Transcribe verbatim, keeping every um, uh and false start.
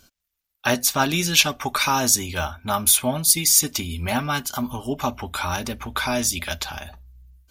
Als walisischer Pokalsieger nahm Swansea City mehrmals am Europapokal der Pokalsieger teil.